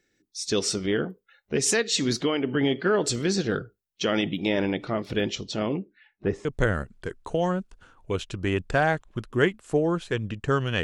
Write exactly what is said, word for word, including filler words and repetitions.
Still severe. "They said she was going to bring a girl to visit her," Johnny began in a confidential tone. "They th- apparent that Corinth was to be attacked with great force and determination.